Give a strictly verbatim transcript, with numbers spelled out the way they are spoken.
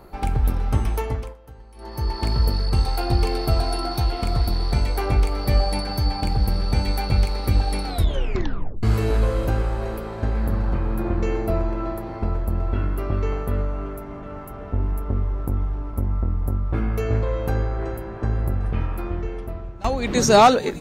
It is all